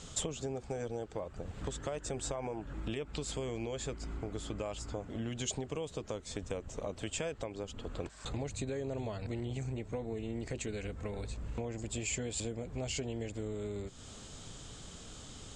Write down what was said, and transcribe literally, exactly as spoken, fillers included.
Осужденных, наверное, платные. Пускай тем самым лепту свою вносят в государство. Люди ж не просто так сидят, отвечают там за что-то. Может, еда и нормально. Не ел, не пробовал и не хочу даже пробовать. Может быть, еще есть отношения между